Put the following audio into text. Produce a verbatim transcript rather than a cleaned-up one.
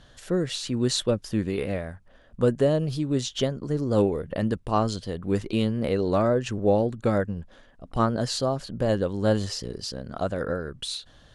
First he was swept through the air, but then he was gently lowered and deposited within a large walled garden upon a soft bed of lettuces and other herbs.